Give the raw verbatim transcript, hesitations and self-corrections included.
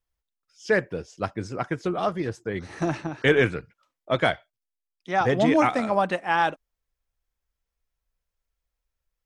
said this like it's like it's an obvious thing. It isn't. Okay. Yeah. Then one you, more uh, thing I want to add.